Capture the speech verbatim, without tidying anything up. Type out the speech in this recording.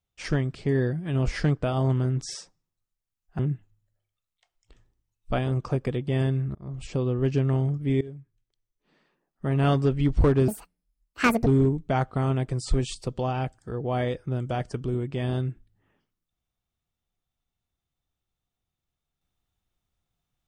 shrink here, and it'll shrink the elements. And if I unclick it again, I'll show the original view. Right now the viewport is has a blue background. I can switch to black or white and then back to blue again.